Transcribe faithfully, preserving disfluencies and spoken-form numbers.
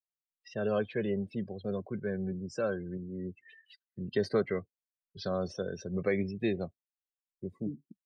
Si à l'heure actuelle, il y a une fille pour se mettre en couple et elle me dit ça, je lui dis je lui dis: «Casse-toi», tu vois? Ça ça ça peut pas exister ça. C'est fou.